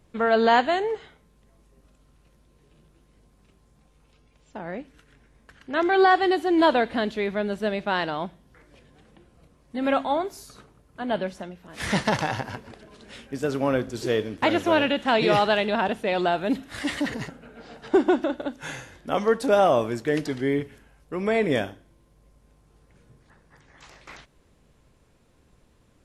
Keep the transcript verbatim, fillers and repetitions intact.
Number eleven. Sorry. Number eleven is another country from the semifinal. Número once, another semifinal. He just wanted to say it in French. I just wanted to tell you all that I knew how to say eleven. Number twelve is going to be Romania.